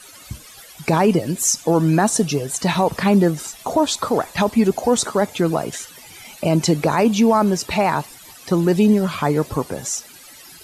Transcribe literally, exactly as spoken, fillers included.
guidance or messages to help kind of course correct, help you to course correct your life and to guide you on this path to living your higher purpose.